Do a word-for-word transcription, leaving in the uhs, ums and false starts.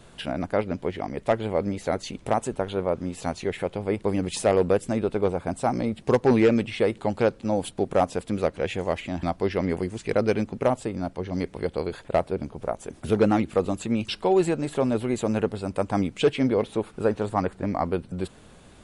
Na każdym poziomie, także w administracji pracy, także w administracji oświatowej powinien być stale obecny i do tego zachęcamy i proponujemy dzisiaj konkretną współpracę w tym zakresie właśnie na poziomie Wojewódzkiej Rady Rynku Pracy i na poziomie powiatowych rad rynku pracy. Z organami prowadzącymi szkoły z jednej strony, z drugiej strony reprezentantami przedsiębiorców zainteresowanych tym, aby